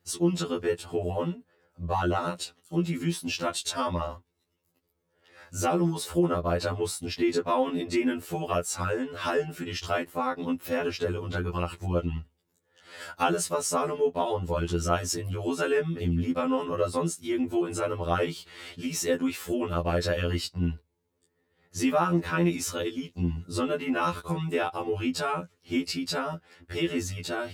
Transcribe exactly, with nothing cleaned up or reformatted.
das untere Bet Horon, Baalat und die Wüstenstadt Tamar. Salomos Fronarbeiter mussten Städte bauen, in denen Vorratshallen, Hallen für die Streitwagen und Pferdeställe untergebracht wurden. Alles, was Salomo bauen wollte, sei es in Jerusalem, im Libanon oder sonst irgendwo in seinem Reich, ließ er durch Fronarbeiter errichten. Sie waren keine Israeliten, sondern die Nachkommen der Amoriter, Hethiter, Peresiter,